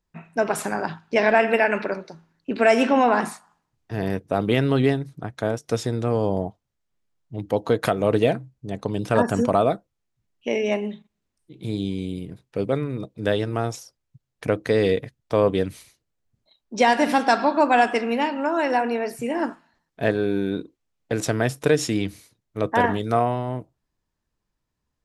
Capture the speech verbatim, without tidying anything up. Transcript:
No pasa nada, llegará el verano pronto. ¿Y por allí cómo vas? Eh, también muy bien. Acá está haciendo un poco de calor ya. Ya comienza la Ah, sí. temporada. Qué bien. Y pues bueno, de ahí en más, creo que todo bien. Ya te falta poco para terminar, ¿no? En la universidad. El, el semestre sí lo Ah, terminó